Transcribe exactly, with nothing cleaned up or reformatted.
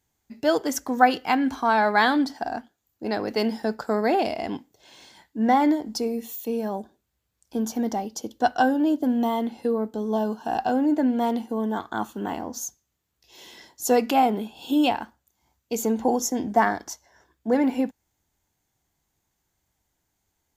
built this great empire around her, you know, within her career. Men do feel intimidated, but only the men who are below her, only the men who are not alpha males. So again, here it's important that women who